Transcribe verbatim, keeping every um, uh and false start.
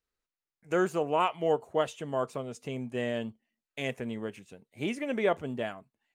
there's a lot more question marks on this team than Anthony Richardson. He's going to be up and down.